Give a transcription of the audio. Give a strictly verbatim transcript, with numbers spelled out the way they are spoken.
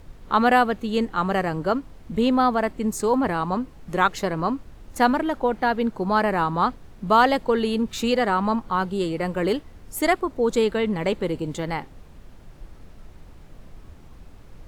அமராவதியின் அமரரங்கம், பீமாவரத்தின் சோமராமம், திராக்ஷரமம், சமர்லகோட்டாவின் குமாரராமா, பாலகொல்லியின் க்ஷீரராமம் ஆகிய இடங்களில் சிறப்பு பூஜைகள் நடைபெறுகின்றன.